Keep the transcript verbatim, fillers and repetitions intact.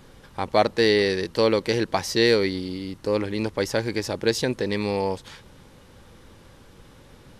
Aparte de todo lo que es el paseo y todos los lindos paisajes que se aprecian, tenemos